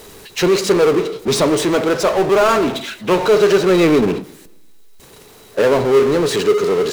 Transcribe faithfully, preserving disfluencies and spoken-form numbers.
Čo my chceme robiť? My sa musíme predsa obrániť, dokázať, že sme nevinní. A ja vám hovorím, nemusíš dokazovať, že